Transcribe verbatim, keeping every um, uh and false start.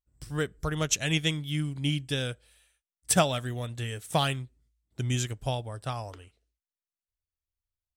pretty much anything you need to tell everyone to find the music of Paul Bartolome.